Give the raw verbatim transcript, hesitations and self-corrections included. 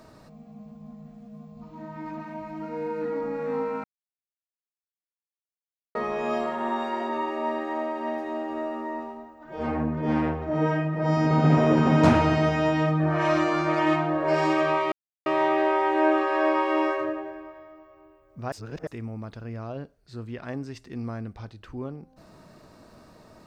Weiteres Demomaterial sowie Einsicht in meine Partituren